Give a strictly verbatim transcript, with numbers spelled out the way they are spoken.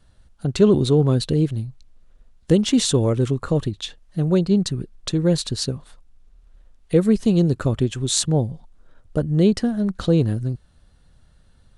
until it was almost evening. Then she saw a little cottage, and went into it to rest herself. Everything in the cottage was small, but neater and cleaner than